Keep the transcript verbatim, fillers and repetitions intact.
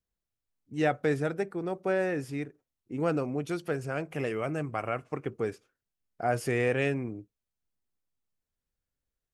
Y a pesar de que uno puede decir, y bueno, muchos pensaban que la iban a embarrar porque pues hacer en,